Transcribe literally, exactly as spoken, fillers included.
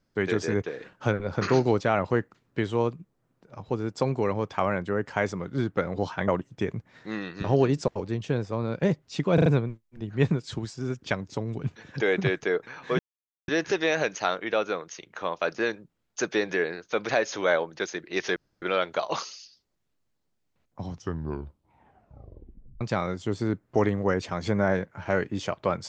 对，对就是对对，很很多国家人会，比如说，呃或者是中国人或台湾人就会开什么日本或韩料理店，嗯然后我一嗯嗯。走进去的时候呢，哎，奇怪，那怎么里面的厨师是讲中文？对对对，我觉得这边很常遇到这种情况，反正这边的人分不太出来，我们就随也随便乱搞。哦，真的。刚讲的就是柏林围墙，现在还有一小段